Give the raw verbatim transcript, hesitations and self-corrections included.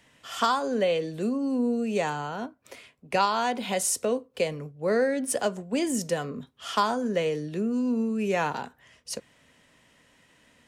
Hallelujah. God has spoken words of wisdom. Hallelujah. So